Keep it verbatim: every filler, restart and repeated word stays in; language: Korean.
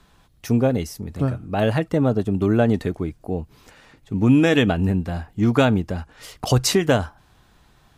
중간에 있습니다. 그러니까 네. 말할 때마다 좀 논란이 되고 있고 좀 문매를 맞는다, 유감이다, 거칠다.